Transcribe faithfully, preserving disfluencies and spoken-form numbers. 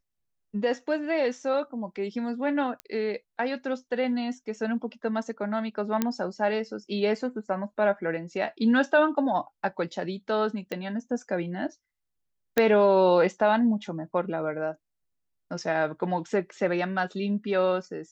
Después de eso, como que dijimos, bueno, eh, hay otros trenes que son un poquito más económicos, vamos a usar esos, y esos usamos para Florencia, y no estaban como acolchaditos ni tenían estas cabinas, pero estaban mucho mejor, la verdad. O sea, como se, se veían más limpios,